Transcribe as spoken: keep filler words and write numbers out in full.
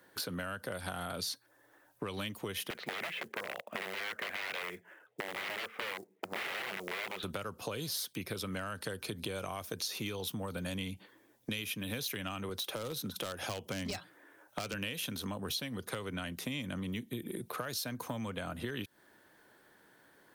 America has relinquished its leadership role, and America had a wonderful role, and the world was a better place because America could get off its heels more than any nation in history and onto its toes and start helping yeah. other nations. And what we're seeing with COVID nineteen, I mean, you, Christ, send Cuomo down here.